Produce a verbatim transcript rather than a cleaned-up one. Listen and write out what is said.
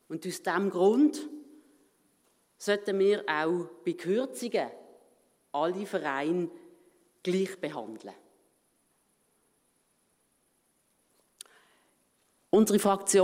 Und aus diesem Grund sollten wir auch bei Kürzungen alle Vereine gleich behandeln. Unsere Fraktion